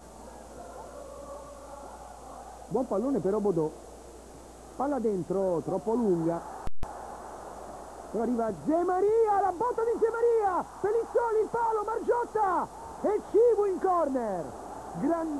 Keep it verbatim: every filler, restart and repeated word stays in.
Buon pallone per Obodò, palla dentro, troppo lunga. Poi arriva Gemaria, la botta di Gemaria, Pellizzoli, il palo, Margiotta e Civu in corner. Grande